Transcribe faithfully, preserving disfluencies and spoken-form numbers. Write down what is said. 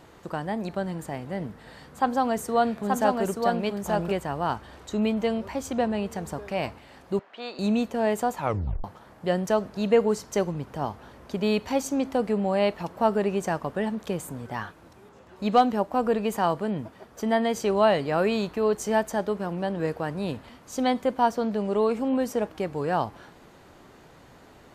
주관한 이번 행사에는 삼성 에스 원 본사 그룹장 및 관계자와 주민 등 팔십여 명이 참석해 높이 이 미터에서 사 미터, 면적 이백오십 제곱미터, 길이 팔십 미터 규모의 벽화 그리기 작업을 함께했습니다. 이번 벽화 그리기 사업은 지난해 시월 여의 이 교 지하차도 벽면 외관이 시멘트 파손 등으로 흉물스럽게 보여